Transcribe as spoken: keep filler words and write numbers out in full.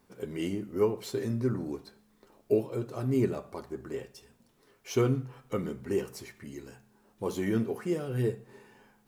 Mee wurp ze in de Loot. Auch uit Anela pakt de Blättje. Schön, um een Blär zu spielen. Maar ze jünd auch hier